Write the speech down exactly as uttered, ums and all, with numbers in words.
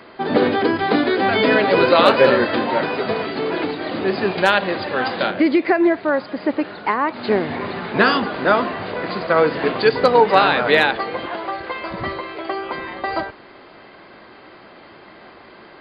I'm hearing it was awesome. This is not his first time. Did you come here for a specific actor? No, no. It's just always good. Just the whole vibe, yeah.